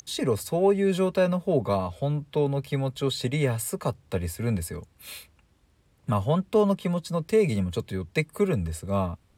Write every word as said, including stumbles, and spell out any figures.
しろそういう状態の方が本当の気持ちを知りやすかったりするんですよ。まあ本当の気持ちの定義にもちょっと寄ってくるんですが、